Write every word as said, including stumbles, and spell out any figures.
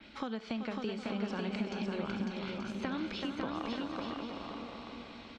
to think of these things on a continuum. Some people